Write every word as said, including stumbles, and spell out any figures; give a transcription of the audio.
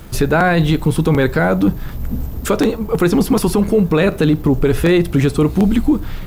Cidade, consulta ao mercado. De fato, oferecemos uma solução completa ali para o prefeito, para o gestor público,